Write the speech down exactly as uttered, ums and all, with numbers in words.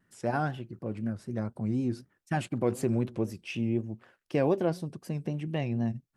Você acha que pode me auxiliar com isso? Você acha que pode ser muito positivo? Que é outro assunto que você entende bem, né?